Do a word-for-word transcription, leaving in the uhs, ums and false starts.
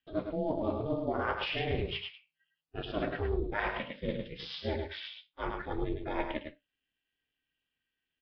to the form of Look What I Changed. Instead of coming back at fifty-six, I'm coming back at